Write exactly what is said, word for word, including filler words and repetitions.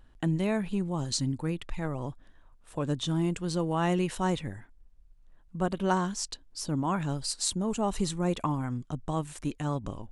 and there he was in great peril, for the giant was a wily fighter. But at last Sir Marhaus smote off his right arm above the elbow,